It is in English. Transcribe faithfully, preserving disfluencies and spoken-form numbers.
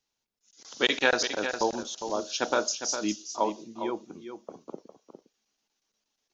Wakers at home while shepherds sleep out in the open.